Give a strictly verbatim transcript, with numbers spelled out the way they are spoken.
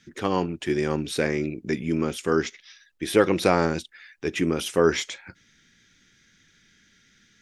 come to them saying that you must first be circumcised, that you must first